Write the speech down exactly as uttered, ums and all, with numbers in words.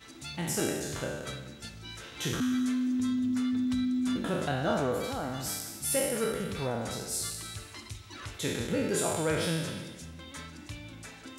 and select two. Input a number of times, set the repeat parameters. To complete this operation,